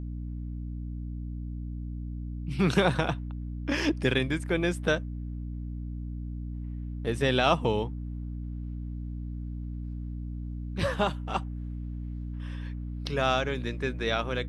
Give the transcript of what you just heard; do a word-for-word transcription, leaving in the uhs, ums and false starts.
¿Te rindes con esta? Es el ajo. Claro, el dientes de ajo, la